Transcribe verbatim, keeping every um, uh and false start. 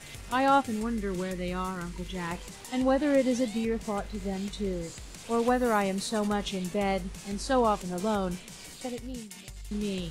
I often wonder where they are, Uncle Jack, and whether it is a dear thought to them too, or whether I am so much in bed and so often alone that it means more to me